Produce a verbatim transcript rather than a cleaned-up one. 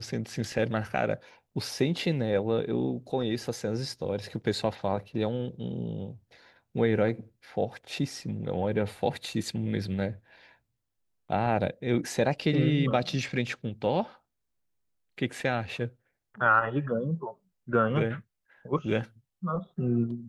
sendo sincero, mas, cara, o Sentinela, eu conheço assim, as histórias que o pessoal fala que ele é um, um, um herói fortíssimo, é um herói fortíssimo mesmo, né? Cara, eu, será que Sim, ele bate mano. de frente com o Thor? O que que você acha? Ah, ele ganha, pô. Ganha. Ganha, Oxe. ganha. Nossa.